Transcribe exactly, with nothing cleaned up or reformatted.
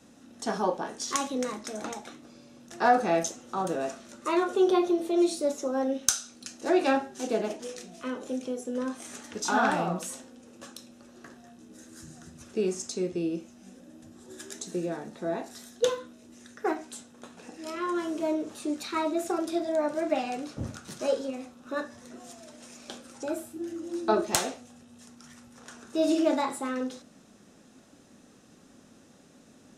to hole punch. I cannot do it. Okay, I'll do it. I don't think I can finish this one. There we go. I did it. I don't think there's enough. The chimes. Oh. These to the to the yarn, correct? Yeah, correct. Okay. Now I'm going to tie this onto the rubber band right here. Huh? This. Okay. Did you hear that sound?